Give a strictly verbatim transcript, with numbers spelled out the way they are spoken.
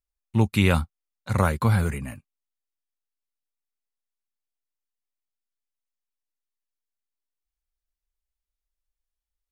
Lukija Raiko Häyrinen.